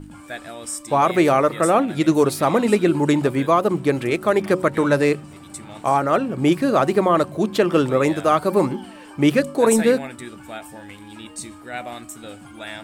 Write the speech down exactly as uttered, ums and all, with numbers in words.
பார்வையாளர்களால் இது ஒரு சமநிலையில் முடிந்த விவாதம் என்றே கணிக்கப்பட்டுள்ளது. ஆனால் மிக அதிகமான கூச்சல்கள் நிறைந்ததாகவும் மிக குறைந்த